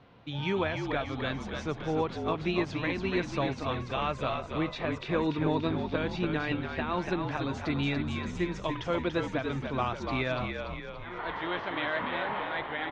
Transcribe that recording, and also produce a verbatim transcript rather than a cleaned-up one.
The U S government's support of the Israeli assault on Gaza, which has killed more than thirty-nine thousand Palestinians since October the seventh last year. A Jewish American, my grand